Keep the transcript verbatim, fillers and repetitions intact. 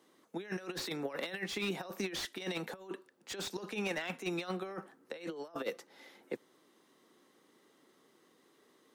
We are noticing more energy, healthier skin and coat, just looking and acting younger. They love it. If